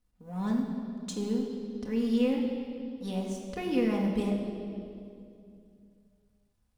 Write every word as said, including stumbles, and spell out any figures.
One, two, three year? Yes, three year and a bit.